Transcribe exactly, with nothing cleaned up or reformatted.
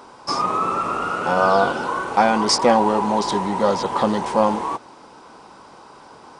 Uh, I understand where most of you guys are coming from.